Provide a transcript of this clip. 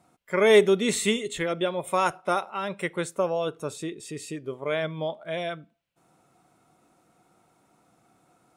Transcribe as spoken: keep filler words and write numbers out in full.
Credo di sì, ce l'abbiamo fatta anche questa volta, sì, sì, sì, dovremmo... Eh...